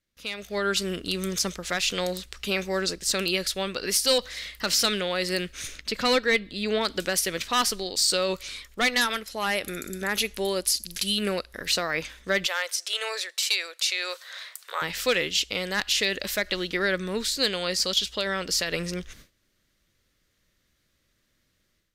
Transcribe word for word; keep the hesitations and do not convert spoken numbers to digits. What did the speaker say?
camcorders and even some professional camcorders like the Sony E X one, but they still have some noise. And to color grade, you want the best image possible. So right now I'm going to apply Magic Bullet's deno or sorry, Red Giant's Denoiser two to my footage, and that should effectively get rid of most of the noise. So let's just play around with the settings. And